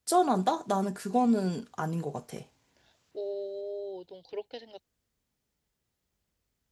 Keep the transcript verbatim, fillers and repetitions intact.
발전한다? 나는 그거는 아닌 것 같아. 오, 넌 그렇게 생각,